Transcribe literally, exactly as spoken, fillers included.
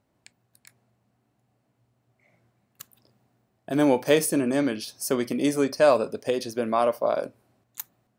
And then we'll paste in an image so we can easily tell that the page has been modified.